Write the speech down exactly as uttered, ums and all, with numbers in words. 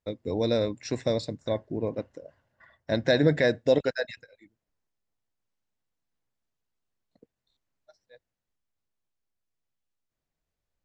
ولا بتشوفها مثلا بتلعب كورة ولا بتاع؟ يعني تقريبا كانت درجة تانية تقريبا.